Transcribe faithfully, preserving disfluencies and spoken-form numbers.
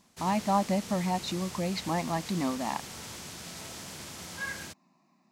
I thought that perhaps your Grace might like to know that.